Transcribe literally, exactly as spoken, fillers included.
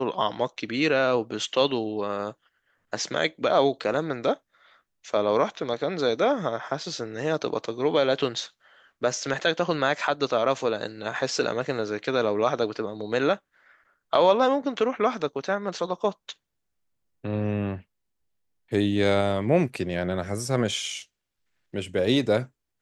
الأعماق كبيرة وبيصطادوا آه، أسماك بقى وكلام من ده. فلو رحت مكان زي ده حاسس إن هي هتبقى تجربة لا تنسى. بس محتاج تاخد معاك حد تعرفه، لأن أحس الأماكن اللي زي كده لو لوحدك بتبقى مملة. أو والله ممكن تروح لوحدك وتعمل صداقات. مم. هي ممكن يعني، انا حاسسها مش مش بعيدة.